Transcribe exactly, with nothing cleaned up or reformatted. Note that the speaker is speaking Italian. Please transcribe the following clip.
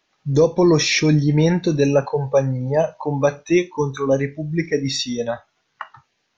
Dopo lo scioglimento della compagnia combatté contro la Repubblica di Siena.